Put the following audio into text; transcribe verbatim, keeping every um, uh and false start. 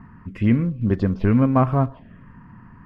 Im Team mit dem Filmemacher